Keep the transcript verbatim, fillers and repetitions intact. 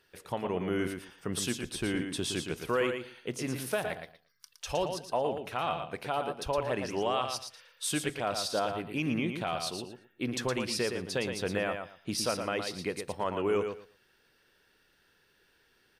Commodore move from Super two to Super three. It's in fact Todd's old car, the car that Todd had his last supercar started in Newcastle in twenty seventeen. So now his son Mason gets behind the wheel.